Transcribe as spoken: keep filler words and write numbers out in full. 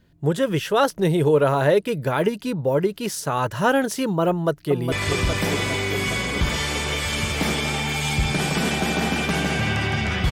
मुझे विश्वास नहीं हो रहा है कि गाड़ी की बॉडी की साधारण सी मरम्मत के लिए